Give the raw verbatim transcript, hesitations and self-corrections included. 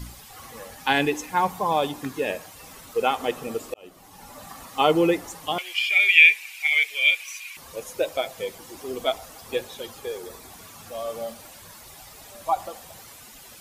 And it's how far you can get without making a mistake. I will, ex I will show you how it works. Let's step back here because it's all about to get Shakespearean. So, um, back up.